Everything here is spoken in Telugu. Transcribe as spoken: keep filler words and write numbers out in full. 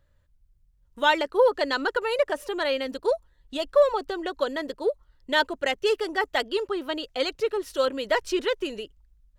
వాళ్లకు ఒక నమ్మకమైన కస్టమర్ అయినందుకు, ఎక్కువ మొత్తంలో కొన్నందుకు నాకు ప్రత్యేకంగా తగ్గింపు ఇవ్వని ఎలక్ట్రికల్ స్టోర్ మీద చిర్రెత్తింది.